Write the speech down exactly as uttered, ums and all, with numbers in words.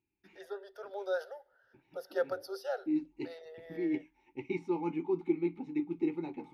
Ils ont mis tout le monde à genoux parce qu'il n'y a pas de social. Et, mais... et ils se sont rendus compte que le mec passait des coups de téléphone à quatre